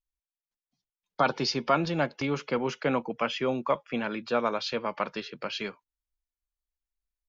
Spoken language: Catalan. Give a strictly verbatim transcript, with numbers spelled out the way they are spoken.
Participants inactius que busquen ocupació un cop finalitzada la seva participació.